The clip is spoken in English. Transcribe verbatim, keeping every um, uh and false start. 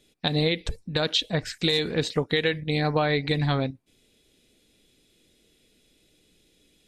An eighth Dutch exclave is located nearby Ginhoven.